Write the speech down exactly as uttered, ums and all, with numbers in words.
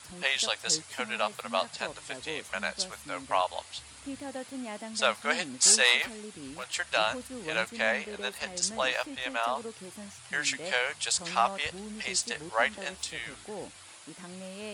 page like this and code it up in about ten to fifteen minutes with no problems. So go ahead and save. Once you're done, hit OK, and then hit Display F P M L. Here's your code. Just copy it and paste it right into